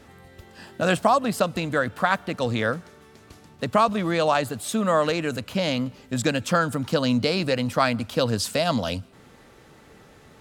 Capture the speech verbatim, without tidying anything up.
Now, there's probably something very practical here. They probably realized that sooner or later the king is going to turn from killing David and trying to kill his family.